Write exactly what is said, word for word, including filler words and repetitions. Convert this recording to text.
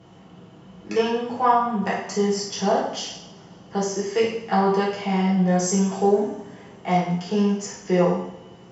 Leng Kwang Baptist Church, Pacific Elder Care Nursing Home and Kent Vale